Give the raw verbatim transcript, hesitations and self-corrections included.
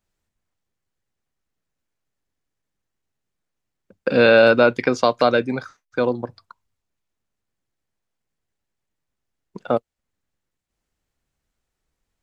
آه لا، انت كده صعبت على دين اختيارات برضه. آه.